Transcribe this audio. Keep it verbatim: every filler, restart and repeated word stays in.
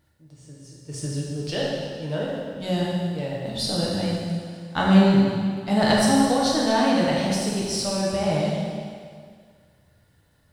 This is this is legit, you know? Yeah. Yeah. Absolutely. I mean, and it's unfortunate, eh, that it has to get so bad